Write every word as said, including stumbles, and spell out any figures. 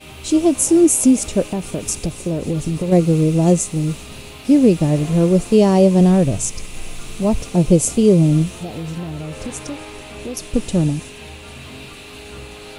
She had soon ceased her efforts to flirt with Gregory Leslie. He regarded her with the eye of an artist. What of his feeling that was not artistic was paternal.